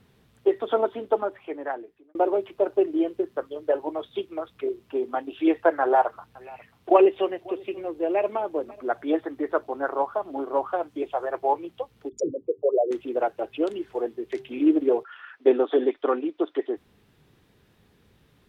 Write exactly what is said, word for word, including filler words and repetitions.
Estos son los síntomas generales. Sin embargo, hay que estar pendientes también de algunos signos que, que manifiestan alarma. ¿Cuáles son estos signos de alarma? Bueno, la piel se empieza a poner roja, muy roja, empieza a haber vómito, justamente por la deshidratación y por el desequilibrio de los electrolitos que se